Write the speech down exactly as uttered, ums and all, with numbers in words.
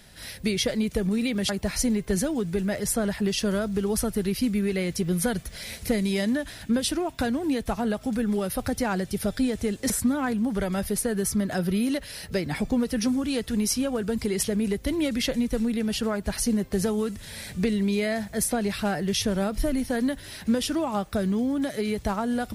بشأن تمويل مشروع تحسين التزود بالماء الصالح للشراب بالوسط الريفي بولاية بنزرت. ثانيا مشروع قانون يتعلق بالموافقة على اتفاقية الإصناع المبرمة في السادس من أبريل بين حكومة الجمهورية التونسية والبنك الإسلامي للتنمية بشأن تمويل مشروع تحسين التزود بالمياه الصالحة للشراب. ثالثا مشروع قانون يتعلق